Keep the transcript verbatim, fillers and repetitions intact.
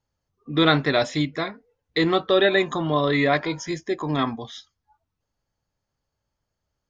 Durante la cita, es notoria la incomodidad que existe con ambos.